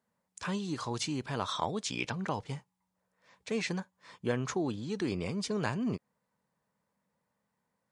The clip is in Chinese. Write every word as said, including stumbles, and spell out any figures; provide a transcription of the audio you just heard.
他一口气拍了好几张照片。这时呢，远处一对年轻男女